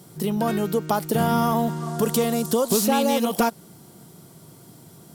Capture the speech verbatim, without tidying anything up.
Patrimônio do patrão, porque nem todos os meninos tá